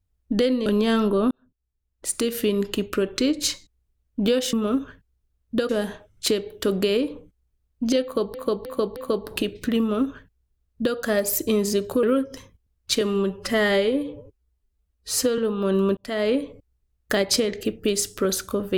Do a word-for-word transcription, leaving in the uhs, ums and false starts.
Denny Onyango, Stephen Kiprotich, Josh Mo, Doctor Cheptogei, Jacob Kop Kop Kop Kiplimo, Dorcas Inzikuru, Chemutai, Solomon Mutai, kaachiel gi Peace Proscovich.